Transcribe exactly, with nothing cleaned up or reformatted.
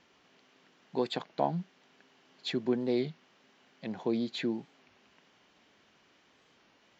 Goh Chok Tong, Chew Boon Lay and Hoey Choo.